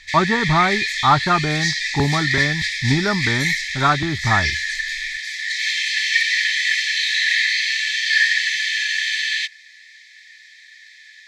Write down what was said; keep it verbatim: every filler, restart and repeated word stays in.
Ajaybhai, Ashaben, Komalben, Neelamben, Rajeshbhai.